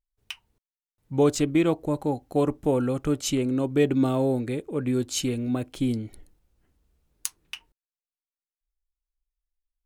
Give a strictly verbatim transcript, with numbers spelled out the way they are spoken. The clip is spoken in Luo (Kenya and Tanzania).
Boche biro kwako kor polo to chieng' nobed maonge odiechieng' ma kiny.